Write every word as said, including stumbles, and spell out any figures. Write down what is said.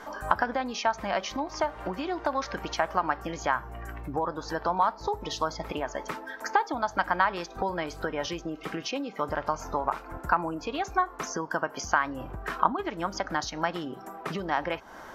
А когда несчастный очнулся, уверил того, что печать ломать нельзя. Бороду святому отцу пришлось отрезать. Кстати, у нас на канале есть полная история жизни и приключений Федора Толстого. Кому интересно, ссылка в описании. А мы вернемся к нашей Марии. Юная графиня